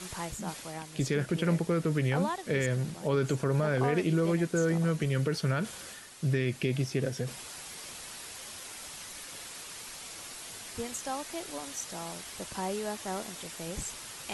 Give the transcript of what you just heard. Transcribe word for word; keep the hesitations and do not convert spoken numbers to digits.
quisiera escuchar un poco de tu opinión eh, o de tu forma de ver, y luego yo te doy mi opinión personal de qué quisiera hacer. The install kit will install the PyUFL interface